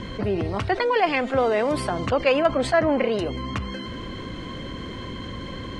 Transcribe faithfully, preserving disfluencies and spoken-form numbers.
Vivimos. Te tengo el ejemplo de un santo que iba a cruzar un río.